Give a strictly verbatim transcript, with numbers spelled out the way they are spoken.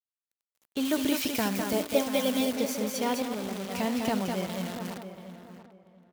Il lubrificante è un elemento essenziale nella meccanica moderna.